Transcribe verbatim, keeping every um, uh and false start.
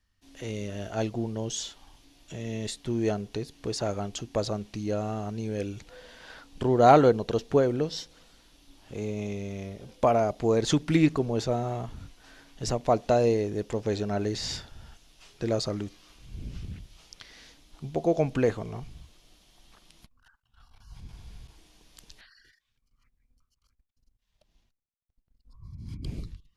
eh, algunos eh, estudiantes pues hagan su pasantía a nivel rural o en otros pueblos, eh, para poder suplir como esa, esa falta de, de profesionales de la salud. Un poco complejo, ¿no?